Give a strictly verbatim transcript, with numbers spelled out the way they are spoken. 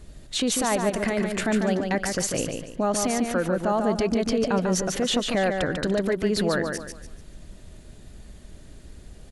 She sighed with a kind of trembling ecstasy, while Sanford, with all the dignity of his official character, delivered these words.